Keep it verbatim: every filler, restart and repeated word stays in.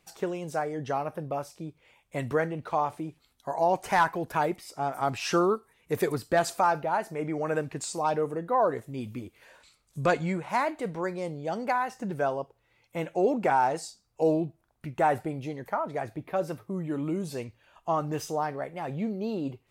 Killian Zaire, Jonathan Buskey, and Brendan Coffey are all tackle types. Uh, I'm sure if it was best five guys, maybe one of them could slide over to guard if need be. But you had to bring in young guys to develop and old guys, old guys being junior college guys, because of who you're losing on this line right now. You need